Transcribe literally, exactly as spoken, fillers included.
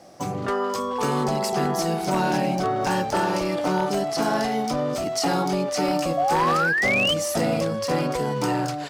Inexpensive wine, I buy it all the time. You tell me take it back, you say you'll take a nap.